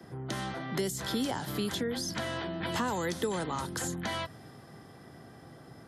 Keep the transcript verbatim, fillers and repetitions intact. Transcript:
This Kia features power door locks,